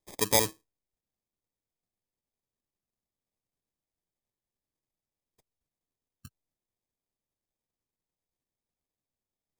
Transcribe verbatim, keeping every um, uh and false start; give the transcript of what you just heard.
¿Qué tal?